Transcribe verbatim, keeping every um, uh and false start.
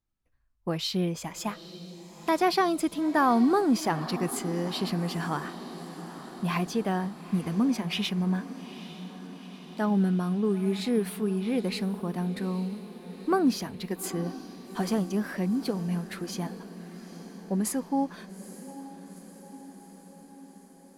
我是小夏。大家上一次听到梦想这个词是什么时候啊？你还记得你的梦想是什么吗？当我们忙碌于日复一日的生活当中，梦想这个词好像已经很久没有出现了。我们似乎